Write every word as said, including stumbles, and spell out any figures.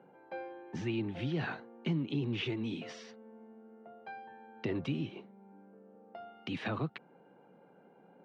sehen wir in ihnen Genies. Denn die, die verrückt